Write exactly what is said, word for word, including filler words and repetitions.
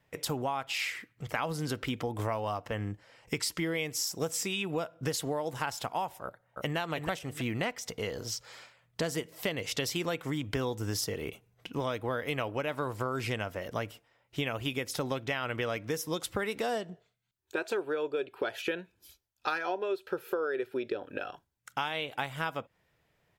to watch thousands of people grow up and experience, let's see what this world has to offer. And now my question for you next is, does it finish? Does he like rebuild the city? Like where, you know, whatever version of it, like, you know, he gets to look down and be like, this looks pretty good. That's a real good question. I almost prefer it if we don't know. I, I have a